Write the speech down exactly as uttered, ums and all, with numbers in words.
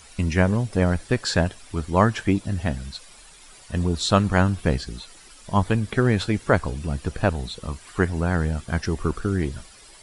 In general, they are thick-set, with large feet and hands, and with sun-browned faces, often curiously freckled like the petals of Fritillaria atropurpurea.